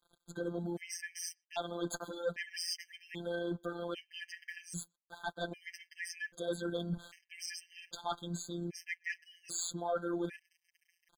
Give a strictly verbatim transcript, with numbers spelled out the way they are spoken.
Talking seems smarter with